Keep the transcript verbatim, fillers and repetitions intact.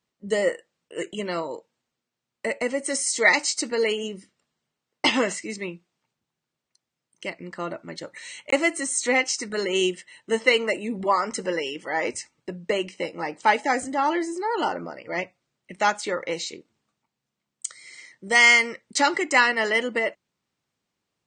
the, you know, if it's a stretch to believe, excuse me, getting caught up in my joke. If it's a stretch to believe the thing that you want to believe, right? The big thing, like five thousand dollars is not a lot of money, right? If that's your issue, then chunk it down a little bit